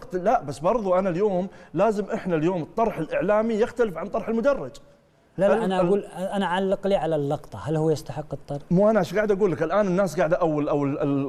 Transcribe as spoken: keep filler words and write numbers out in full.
لا بس برضو انا اليوم لازم احنا اليوم الطرح الاعلامي يختلف عن طرح المدرج. لا لا انا اقول انا علق لي على اللقطه، هل هو يستحق الطرد؟ مو انا ايش قاعد اقول لك الان؟ الناس قاعده اول اول